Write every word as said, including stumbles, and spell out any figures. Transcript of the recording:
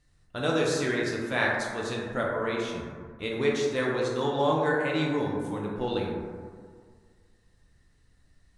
Another series of facts was in preparation, in which there was no longer any room for Napoleon.